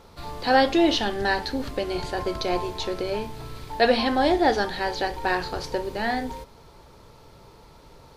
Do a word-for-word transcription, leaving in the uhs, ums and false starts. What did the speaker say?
توجهشان معطوف به نهضت جدید شده و به حمایت از آن حضرت برخاسته بودند،